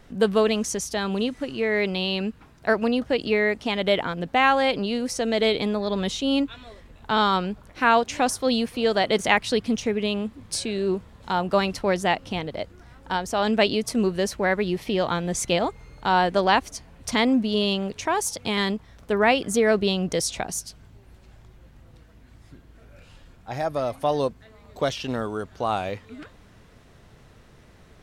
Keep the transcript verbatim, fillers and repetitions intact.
the voting system, when you put your name or when you put your candidate on the ballot and you submit it in the little machine, um, how trustful you feel that it's actually contributing to um, going towards that candidate. Um, so I'll invite you to move this wherever you feel on the scale. Uh, the left, ten being trust, and the right, zero being distrust. I have a follow-up question or reply. Mm-hmm.